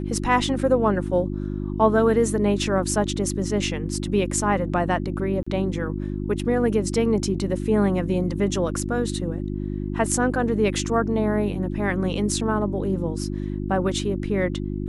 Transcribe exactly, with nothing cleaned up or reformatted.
his passion for the wonderful, although it is the nature of such dispositions to be excited by that degree of danger which merely gives dignity to the feeling of the individual exposed to it, had sunk under the extraordinary and apparently insurmountable evils by which he appeared